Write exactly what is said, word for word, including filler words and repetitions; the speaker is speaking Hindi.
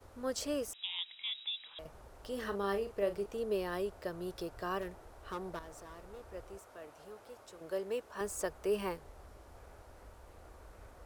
मुझे इस कि हमारी प्रगति में आई कमी के कारण हम बाजार में प्रतिस्पर्धियों के चुंगल में फंस सकते हैं।